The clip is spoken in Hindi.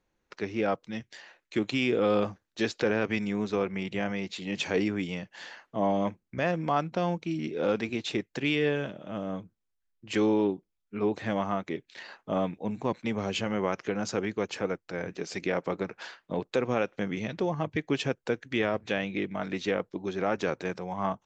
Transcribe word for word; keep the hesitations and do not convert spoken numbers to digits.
कही आपने, क्योंकि अ, जिस तरह अभी न्यूज़ और मीडिया में ये चीज़ें छाई हुई हैं, अ, मैं मानता हूँ कि अ, देखिए क्षेत्रीय अ, जो लोग हैं वहाँ के, अम, उनको अपनी भाषा में बात करना सभी को अच्छा लगता है। जैसे कि आप अगर उत्तर भारत में भी हैं तो वहाँ पे कुछ हद तक भी आप जाएंगे, मान लीजिए आप गुजरात जाते हैं तो वहाँ